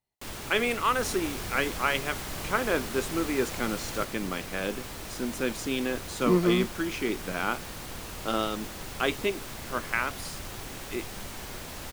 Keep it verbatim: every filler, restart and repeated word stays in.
I mean, honestly, I, I have kind of, this movie is kind of stuck in my head since I've seen it, so mm-hmm. I appreciate that. Um, I think perhaps it,